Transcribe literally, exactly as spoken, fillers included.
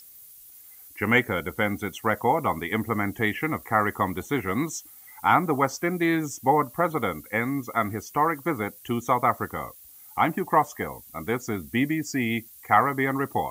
Jamaica defends its record on the implementation of CARICOM decisions, and the West Indies board president ends an historic visit to South Africa. I'm Hugh Crosskill, and this is B B C Caribbean Report.